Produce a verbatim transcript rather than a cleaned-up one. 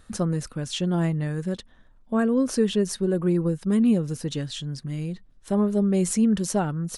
On this question, I know that, while all socialists will agree with many of the suggestions made, some of them may seem to some